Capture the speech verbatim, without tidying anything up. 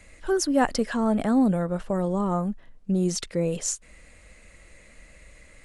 "Suppose we got to calling Eleanor before long," mused Grace.